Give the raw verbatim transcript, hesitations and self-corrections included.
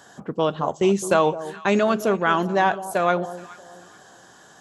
comfortable and healthy. So I know it's around that. So I